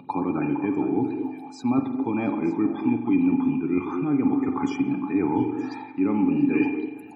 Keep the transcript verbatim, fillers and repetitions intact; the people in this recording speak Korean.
걸어다닐 때도 스마트폰에 얼굴 파묻고 있는 분들을 흔하게 목격할 수 있는데요. 이런 분들